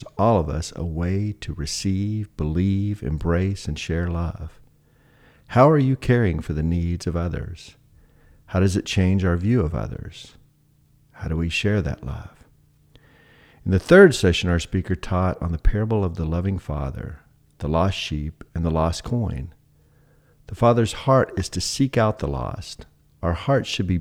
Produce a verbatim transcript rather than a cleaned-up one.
to all of us a way to receive, believe, embrace, and share love. How are you caring for the needs of others? How does it change our view of others? How do we share that love? In the third session, our speaker taught on the parable of the loving father, the lost sheep, and the lost coin. The Father's heart is to seek out the lost. Our hearts should be